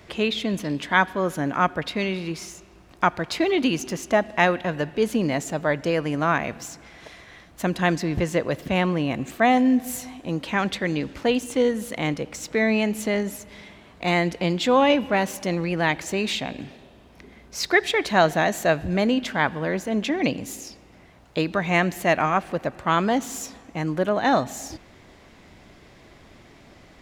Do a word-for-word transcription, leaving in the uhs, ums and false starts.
vacations and travels and opportunities, opportunities to step out of the busyness of our daily lives. Sometimes we visit with family and friends, encounter new places and experiences, and enjoy rest and relaxation. Scripture tells us of many travelers and journeys. Abraham set off with a promise and little else.